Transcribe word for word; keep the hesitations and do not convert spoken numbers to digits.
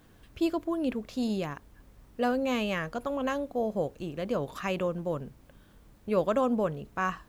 พี่ก็พูดงี้ทุกทีอ่ะแล้วไงอ่ะก็ต้องมานั่งโกหกอีกแล้วเดี๋ยวใครโดนบ่นโยก็โดนบ่นอีกปะ